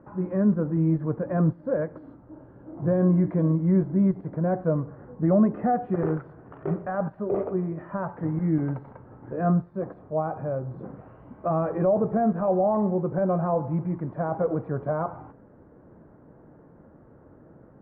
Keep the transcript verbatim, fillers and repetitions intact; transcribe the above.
the ends of these with the M six, then you can use these to connect them. The only catch is you absolutely have to use the M six flatheads. Uh, it all depends how long, will depend on how deep you can tap it with your tap.